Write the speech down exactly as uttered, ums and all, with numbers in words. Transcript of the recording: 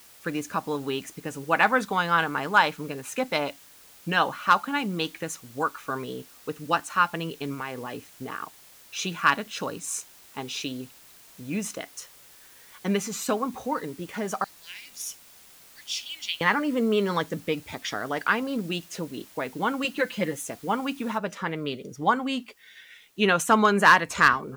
for these couple of weeks because of whatever's going on in my life, I'm going to skip it. No, how can I make this work for me with what's happening in my life now? She had a choice and she used it. And this is so important because our lives are changing. And I don't even mean in like the big picture. Like I mean week to week. Like one week your kid is sick. One week you have a ton of meetings. One week, you know, someone's out of town.